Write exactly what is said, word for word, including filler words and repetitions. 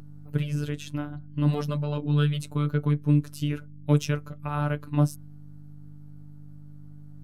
призрачно, но можно было уловить кое-какой пунктир, очерк арок, мост.